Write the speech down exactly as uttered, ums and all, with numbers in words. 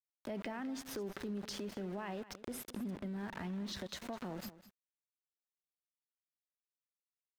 Der gar nicht so primitive White ist ihnen immer einen Schritt voraus.